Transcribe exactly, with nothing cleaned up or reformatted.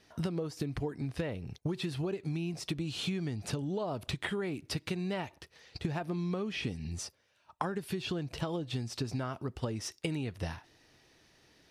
the most important thing, which is what it means to be human, to love, to create, to connect, to have emotions. Artificial intelligence does not replace any of that.